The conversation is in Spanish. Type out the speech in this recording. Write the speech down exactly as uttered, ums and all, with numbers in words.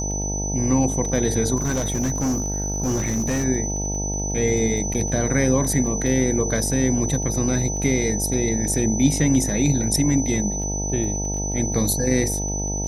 no fortalecer sus relaciones con, con la gente de- eh, que está alrededor, sino que lo que hace muchas personas es que se, se envician y se aíslan, ¿sí me entiendes? Sí, Entonces,